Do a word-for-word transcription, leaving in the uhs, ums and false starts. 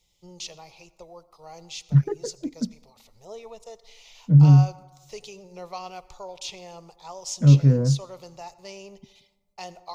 and I hate the word grunge, but I use it because people are familiar with it. Mm-hmm. Uh, thinking Nirvana, Pearl Jam, Alice in okay. Chains, sort of in that vein. And